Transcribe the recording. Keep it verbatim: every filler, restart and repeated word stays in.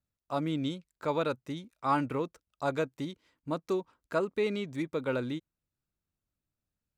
amino, Kavaratti, Androth, Agatti ಮತ್ತು ಕಲ್ಪೇನಿ ದ್ವೀಪಗಳಲ್ಲಿ